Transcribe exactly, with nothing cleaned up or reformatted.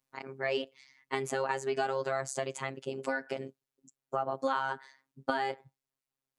time, right? And so as we got older, our study time became work and blah, blah, blah. But